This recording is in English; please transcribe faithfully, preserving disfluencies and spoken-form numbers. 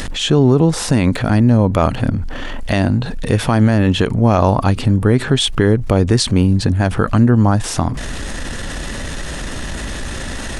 She'll little think I know about him, and, if I manage it well, I can break her spirit by this means and have her under my thumb.